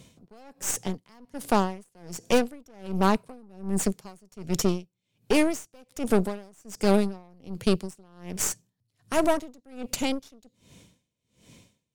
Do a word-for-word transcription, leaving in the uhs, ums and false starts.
works and amplifies those everyday micro moments of positivity, irrespective of what else is going on in people's lives. I wanted to bring attention to